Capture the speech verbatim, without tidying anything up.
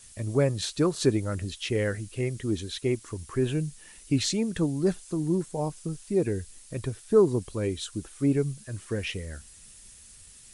and when, still sitting on his chair, he came to his escape from prison, he seemed to lift the roof off the theatre and to fill the place with freedom and fresh air.